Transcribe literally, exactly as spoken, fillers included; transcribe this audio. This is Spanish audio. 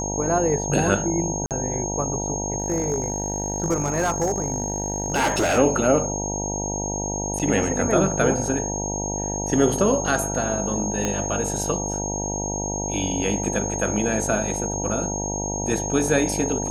fue la de Smallville, la de cuando su, este Superman era joven. Ah, claro, claro. Sí, me, me encantaba me también esa serie. Sí, me gustó hasta donde aparece Zod y ahí que, ter- que termina esa, esa temporada. Después de ahí siento que